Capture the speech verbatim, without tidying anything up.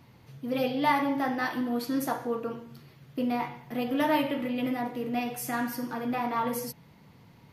ഇവരെല്ലാവരും തന്ന ഇമോഷണൽ സപ്പോർട്ടും പിന്നെ റെഗുലർ ആയിട്ട് ബ്രില്യൻറ്റ് നടത്തിയിരുന്ന എക്സാംസും അതിൻ്റെ അനാലിസിസും